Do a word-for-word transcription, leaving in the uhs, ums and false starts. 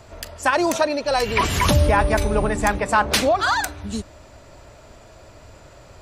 सारी होशियारी निकल आएगी। क्या क्या तुम लोगों ने सैम के साथ? बोल।